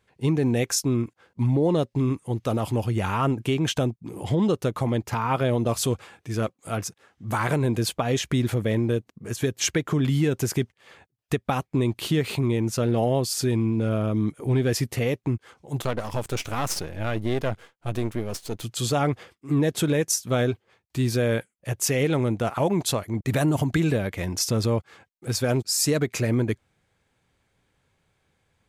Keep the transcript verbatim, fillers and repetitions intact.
in den nächsten Monaten und dann auch noch Jahren Gegenstand hunderter Kommentare und auch so dieser als warnendes Beispiel verwendet. Es wird spekuliert, es gibt Debatten in Kirchen, in Salons, in ähm, Universitäten und halt auch auf der Straße. Ja, jeder hat irgendwie was dazu zu sagen. Nicht zuletzt, weil diese Erzählungen der Augenzeugen, die werden noch um Bilder ergänzt. Also es werden sehr beklemmende